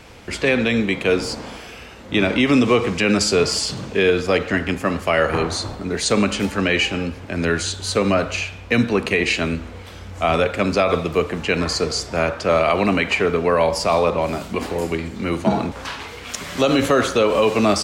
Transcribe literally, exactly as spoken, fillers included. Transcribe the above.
Understanding because, you know, even the book of Genesis is like drinking from a fire hose. And there's so much information and there's so much implication uh, that comes out of the book of Genesis that uh, I want to make sure that we're all solid on it before we move on. Let me first, though, open us